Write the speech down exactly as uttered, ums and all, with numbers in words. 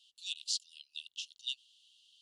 Good, exclaimed Ned, chuckling.